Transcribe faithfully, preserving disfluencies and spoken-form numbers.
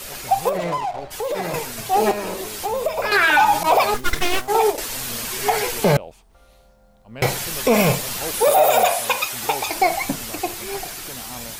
zelf. Al mensen vinden het omhoog te kunnen aanleggen.